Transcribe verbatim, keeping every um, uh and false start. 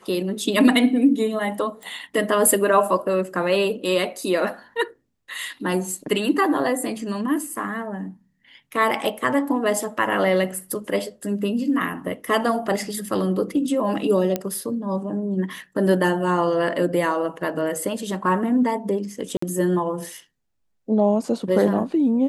porque não tinha mais ninguém lá, então tentava segurar o foco, eu ficava, ei, ei, aqui, ó. Mas trinta adolescentes numa sala. Cara, é cada conversa paralela que tu presta, tu não entende nada. Cada um parece que está falando outro idioma. E olha que eu sou nova, menina. Quando eu dava aula, eu dei aula para adolescente, já com a mesma idade deles, eu tinha dezenove. Nossa, super Veja, novinha.